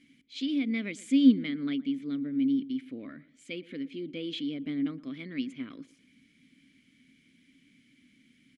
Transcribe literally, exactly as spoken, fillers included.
She had never seen men like these lumbermen eat before, save for the few days she had been at Uncle Henry's house.